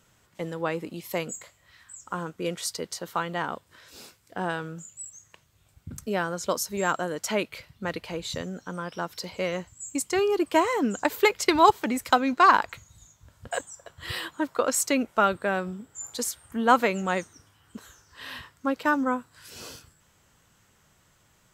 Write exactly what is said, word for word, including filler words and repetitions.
in the way that you think. I'd be interested to find out. Um, yeah, there's lots of you out there that take medication, and I'd love to hear. He's doing it again. I flicked him off and he's coming back. I've got a stink bug um, just loving my, my camera.